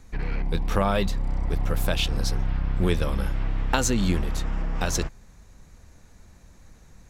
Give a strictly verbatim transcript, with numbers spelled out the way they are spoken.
With pride, with professionalism, with honor. As a unit, as a